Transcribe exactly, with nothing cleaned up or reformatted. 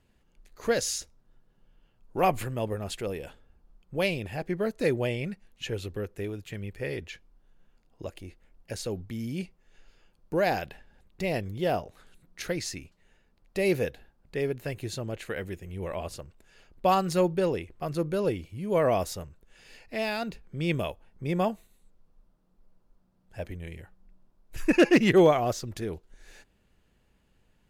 Chris. Rob from Melbourne, Australia. Wayne. Happy birthday, Wayne. Shares a birthday with Jimmy Page. Lucky S O B. Brad. Danielle. Tracy. David. David, thank you so much for everything. You are awesome. Bonzo Billy. Bonzo Billy, you are awesome. And Mimo. Mimo, Happy New Year. You are awesome too.